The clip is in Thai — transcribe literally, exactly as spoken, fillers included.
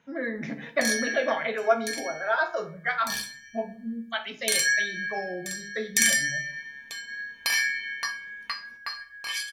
มึงแต่มึงไม่เคยบอกให้รู้ว่ามีผัวแล้วล่าสุดมึงก็เอาผมปฏิเสธตีนโกมึงมีตีนเห็นไหม